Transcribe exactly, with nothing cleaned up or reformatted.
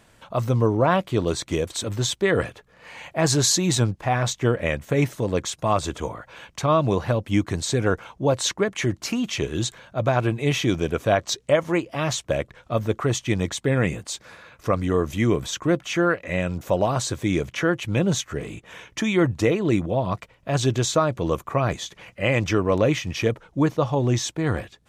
of the miraculous gifts of the Spirit. As a seasoned pastor and faithful expositor, Tom will help you consider what Scripture teaches about an issue that affects every aspect of the Christian experience, from your view of Scripture and philosophy of church ministry to your daily walk as a disciple of Christ and your relationship with the Holy Spirit.